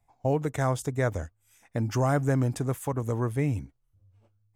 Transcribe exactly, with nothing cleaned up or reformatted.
hold the cows together, and drive them into the foot of the ravine.